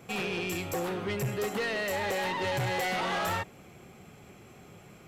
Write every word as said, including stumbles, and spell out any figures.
गोविंद जय जय।